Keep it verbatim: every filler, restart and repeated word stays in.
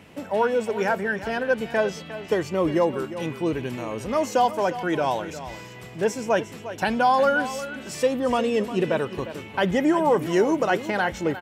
Oreos that we have here in Canada because there's no yogurt included in those. And those sell for like three dollars. This is like ten dollars. Save your money and eat a better cookie. I give you a review, but I can't actually